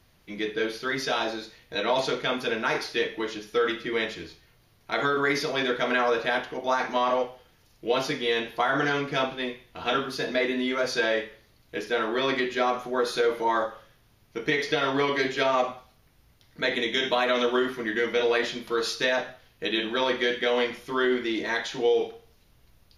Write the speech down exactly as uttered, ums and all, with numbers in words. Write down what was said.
You can get those three sizes, and it also comes in a nightstick, which is thirty-two inches. I've heard recently they're coming out with a tactical black model. Once again, fireman-owned company, one hundred percent made in the U S A. It's done a really good job for us so far. The pick's done a real good job making a good bite on the roof when you're doing ventilation for a step. It did really good going through the actual